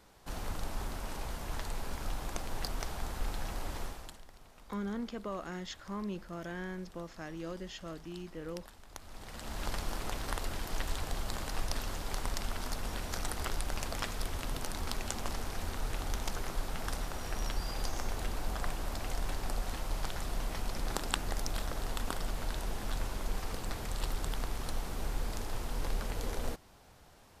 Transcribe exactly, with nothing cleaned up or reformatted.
آنان که با اشک‌ها می‌کارند با فریاد شادی درو